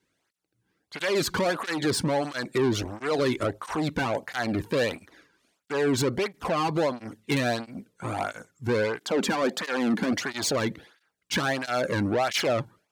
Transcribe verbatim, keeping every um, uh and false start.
Today's Clarkrageous moment is really a creep-out kind of thing. There's a big problem in uh, the totalitarian countries like China and Russia